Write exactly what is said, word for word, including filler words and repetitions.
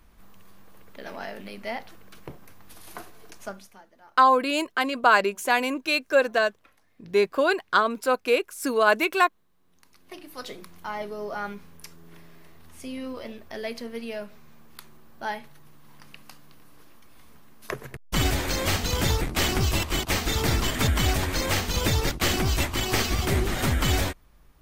Don't know why I would need that. So I've just tied that up. आवडीन आनी बारीकसाणीन cake करतात, देखून आमचो केक सुवादीक लाग. Thank you for watching. I will um see you in a later video. Bye.